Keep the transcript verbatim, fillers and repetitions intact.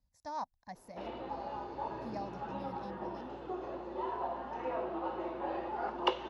Stop, I say, he yelled at the moon angrily.